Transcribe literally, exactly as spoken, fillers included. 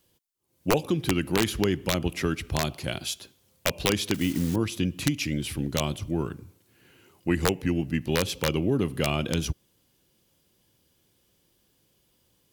Welcome to the Graceway Bible Church podcast, a place to be immersed in teachings from God's Word. We hope you will be blessed by the Word of God as